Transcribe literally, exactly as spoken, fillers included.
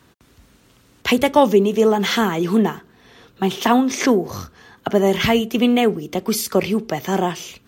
Paid â gofyn i fi lanhau hwnna. Mae'n llawn llwch a byddai rhaid i fi newid a gwisgo rhywbeth arall.